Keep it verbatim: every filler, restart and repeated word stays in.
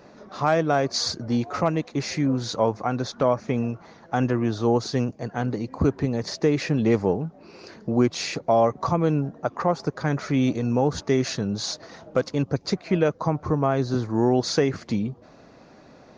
highlights the chronic issues of understaffing, under-resourcing and under-equipping at station level, which are common across the country in most stations, but in particular compromises rural safety.